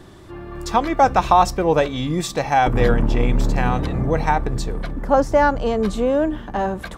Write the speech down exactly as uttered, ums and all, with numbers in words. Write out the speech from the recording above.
Tell me about the hospital that you used to have there in Jamestown and what happened to it. Closed down in June of